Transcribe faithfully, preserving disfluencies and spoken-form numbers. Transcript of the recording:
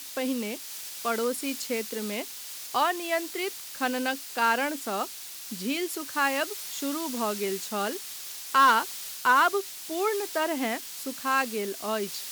पहिने पड़ोसी क्षेत्रमे अनियन्त्रित खननक कारणसँ झील सुखायब शुरू भऽ गेल छल आ आब पूर्ण तरहेँ सुखा गेल अछि।